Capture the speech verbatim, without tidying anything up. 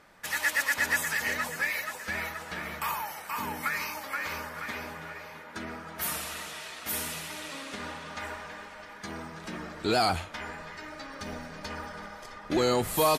Lie. We don't fuck